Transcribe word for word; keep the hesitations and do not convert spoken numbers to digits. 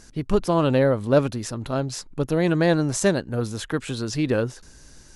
He puts on an air of levity sometimes, but there ain't a man in the Senate knows the Scriptures as he does.